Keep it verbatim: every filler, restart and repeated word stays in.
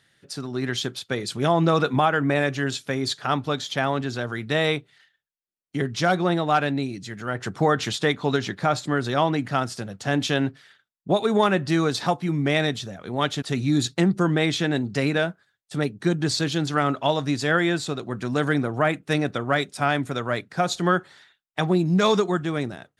to the leadership space. We all know that modern managers face complex challenges every day. You're juggling a lot of needs. Your direct reports, your stakeholders, your customers, they all need constant attention. What we want to do is help you manage that. We want you to use information and data to make good decisions around all of these areas so that we're delivering the right thing at the right time for the right customer. And we know that we're doing that.